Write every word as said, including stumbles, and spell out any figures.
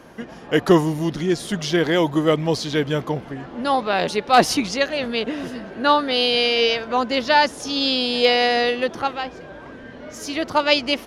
Et que vous voudriez suggérer au gouvernement, si j'ai bien compris? Non, bah, j'ai pas à suggérer, mais non, mais bon, déjà, si euh, le travail, si le travail des